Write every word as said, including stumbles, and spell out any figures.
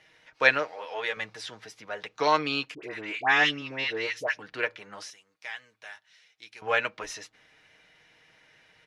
Bueno, o obviamente es un festival de cómic, eh, de anime, de esta cultura que nos encanta y que bueno, pues es